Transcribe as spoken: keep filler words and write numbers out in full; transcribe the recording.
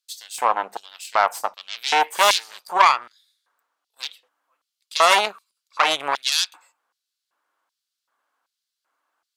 Isten, soha nem tudom a srácnak a nevét. Van. Hogy? Kej, ha így mondják.